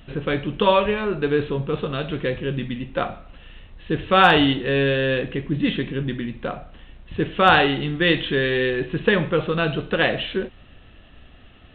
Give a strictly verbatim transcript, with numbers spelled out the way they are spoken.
Se fai tutorial deve essere un personaggio che ha credibilità, se fai eh, che acquisisce credibilità. Se fai invece, se sei un personaggio trash,